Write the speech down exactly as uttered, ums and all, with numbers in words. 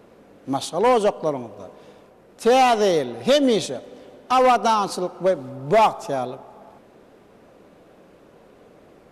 Masala ocaklarında. Teyadeyil, hemişe avadançılık ve bahtiyarlık